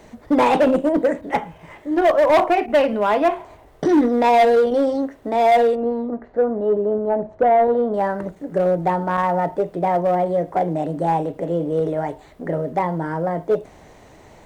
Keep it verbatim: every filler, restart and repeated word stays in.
Näininks. Nu, okej, benoaje. Näininks, näininks, унылением, скалением, груда мало петлявой, коль мердяли перевелёй, груда мало петлявой.